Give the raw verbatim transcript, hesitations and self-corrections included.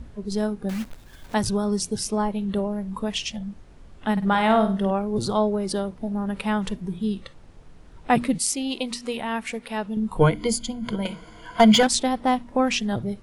was open, as well as the sliding door in question, and my own door was always open on account of the heat. I could see into the after cabin quite distinctly, and just at that portion of it